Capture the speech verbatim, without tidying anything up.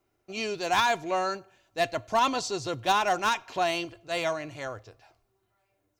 you that I've learned that the promises of God are not claimed, they are inherited.